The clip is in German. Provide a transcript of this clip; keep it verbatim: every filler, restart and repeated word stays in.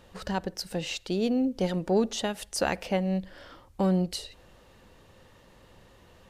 versucht habe zu verstehen, deren Botschaft zu erkennen und